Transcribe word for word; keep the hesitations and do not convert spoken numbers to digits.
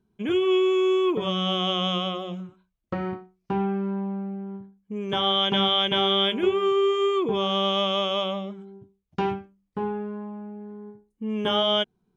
nua, na na na nua, na.